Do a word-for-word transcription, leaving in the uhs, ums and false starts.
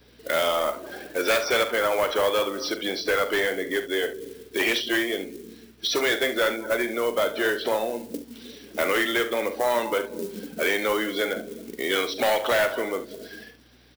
Uh, as I stand up here and I watch all the other recipients stand up here and they give their, their history, and so many things I, I didn't know about Jerry Sloan. I know he lived on the farm, but I didn't know he was in a, you know, small classroom of